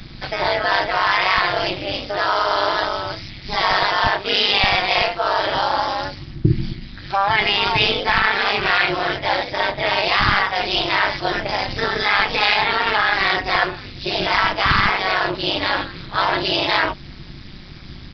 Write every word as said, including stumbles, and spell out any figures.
Salvatore lui Hristos, să vă fie de folos. Conința nu-i mai multă să trăiască din ascultă, sus la cerul o înălțăm și la gardă o închinăm, o închinăm.